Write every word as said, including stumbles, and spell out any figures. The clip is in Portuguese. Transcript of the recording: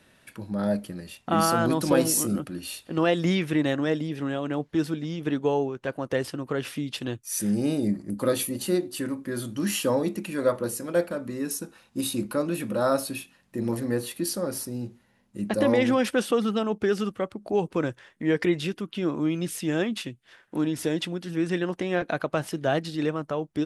por máquinas. Eles são Ah, não muito mais são. simples. Não é livre, né? Não é livre, não é, não é um peso livre igual até acontece no CrossFit, né? Sim, o CrossFit tira o peso do chão e tem que jogar para cima da cabeça, esticando os braços. Tem movimentos que são assim. Até mesmo Então, as pessoas usando o peso do próprio corpo, né? E eu acredito que o iniciante, o iniciante muitas vezes ele não tem a, a capacidade de levantar o peso